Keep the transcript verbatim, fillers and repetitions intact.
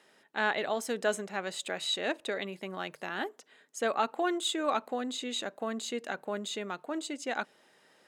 Uh, it also doesn't have a stress shift or anything like that. So, akonshū, akonshish, akonshit, akonshim, akonshitya.